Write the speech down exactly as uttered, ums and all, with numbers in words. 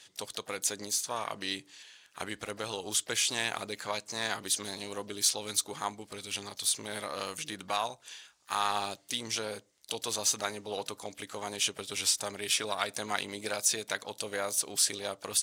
tohto predsedníctva, aby, aby prebehlo úspešne, adekvátne, aby sme neurobili slovenskú hanbu, pretože na to Smer vždy dbal. A tým, že toto zasadanie bolo o to komplikovanejšie, pretože sa tam riešila aj téma imigrácie, tak o to viac úsilia proste